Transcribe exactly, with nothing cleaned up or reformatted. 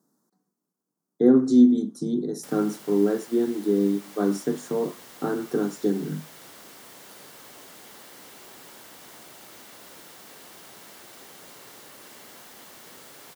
L G B T stands for lesbian, gay, bisexual, and transgender.